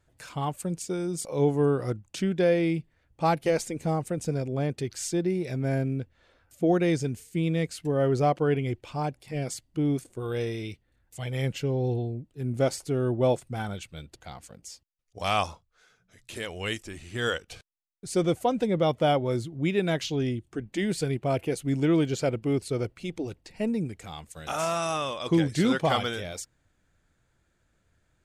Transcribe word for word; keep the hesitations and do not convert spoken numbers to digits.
conferences over a two-day podcasting conference in Atlantic City, and then four days in Phoenix where I was operating a podcast booth for a financial investor wealth management conference. Wow. I can't wait to hear it. So the fun thing about that was we didn't actually produce any podcasts. We literally just had a booth so that people attending the conference oh, okay. who do so podcasts